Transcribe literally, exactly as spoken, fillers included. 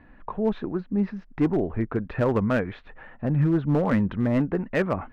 Of course it was Missus Dibble who could tell the most, and who was more in demand than ever.